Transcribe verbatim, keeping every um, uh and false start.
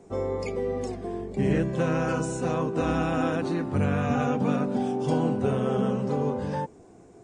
Eita, saudade braba rondando.